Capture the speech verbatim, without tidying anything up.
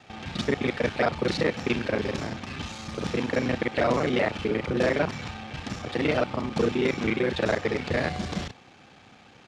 इस पर क्लिक करके आपको इसे पिन कर देना है। तो पिन करने पे क्या होगा, ये एक्टिवेट हो जाएगा। चलिए अब हम कोई भी एक वीडियो चला के देखते हैं।